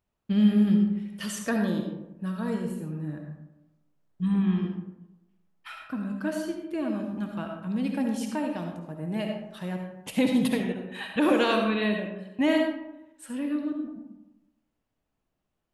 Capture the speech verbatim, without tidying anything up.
うん、確かに長いですよね。うん。なんか昔ってあの、なんかアメリカ西海岸とかでね、流行ってみたいな、ローラーブレード。ね、それがま